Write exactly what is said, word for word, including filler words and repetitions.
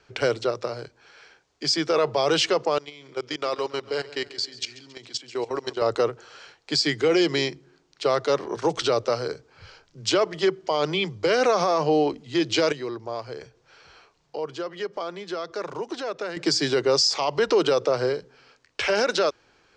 ٹھہر جاتا ہے۔ اسی طرح بارش کا پانی ندی نالوں میں بہہ کے کسی جھیل میں، کسی جوہڑ میں جا کر، کسی گڑھے میں جا کر رک جاتا ہے۔ جب یہ پانی بہہ رہا ہو یہ جری الماء ہے، اور جب یہ پانی جا کر رک جاتا ہے کسی جگہ، ثابت ہو جاتا ہے، ٹھہر جاتا ہے،